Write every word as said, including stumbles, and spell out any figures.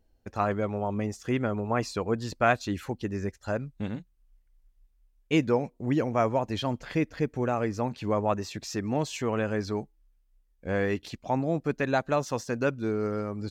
être arrivé à un moment mainstream, à un moment, ils se redispatchent et il faut qu'il y ait des extrêmes. Mmh. Et donc, oui, on va avoir des gens très, très polarisants qui vont avoir des succès monstres sur les réseaux euh, et qui prendront peut-être la place en stand-up de, de